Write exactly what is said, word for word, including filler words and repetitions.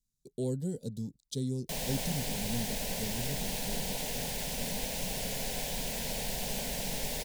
Order ꯑꯗꯨ ꯆꯌꯣꯜ ꯑꯩꯠꯇꯤꯟꯒꯤ ꯃꯅꯨꯡꯗ ꯗꯦꯂꯤꯚꯔ ꯇꯧꯔꯛꯎ꯫